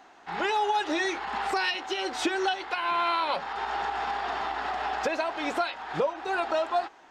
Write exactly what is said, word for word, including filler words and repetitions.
没有问题，再见全垒打！这场比赛龙队的得分。